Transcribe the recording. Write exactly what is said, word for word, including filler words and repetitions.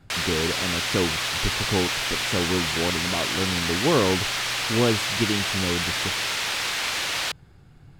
did, and it's so difficult but so rewarding about learning the world, was getting to know just a